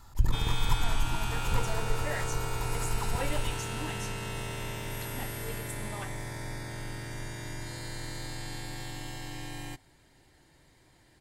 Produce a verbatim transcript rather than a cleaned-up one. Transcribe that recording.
It's our interference. It's the toy that makes the noise. That really gets them going.